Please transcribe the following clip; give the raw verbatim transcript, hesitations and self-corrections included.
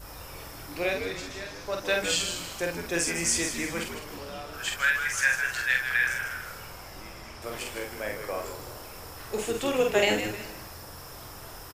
Durante este ano, contamos ter muitas iniciativas por as quais licenças da empresa. Vamos ver como é que corre. O futuro aparente